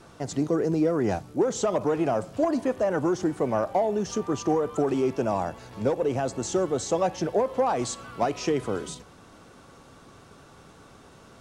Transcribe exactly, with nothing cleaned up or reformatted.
dealer in the area. We're celebrating our forty-fifth anniversary from our all-new superstore at forty-eighth and R. Nobody has the service, selection, or price like Schaefer's.